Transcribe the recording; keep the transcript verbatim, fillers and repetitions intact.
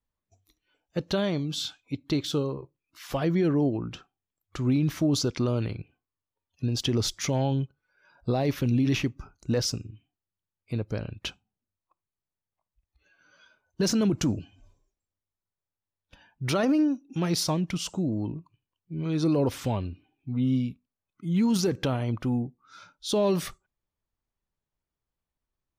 At times, it takes a five-year-old to reinforce that learning and instill a strong life and leadership lesson in a parent. Lesson number two. Driving my son to school is a lot of fun. We use that time to solve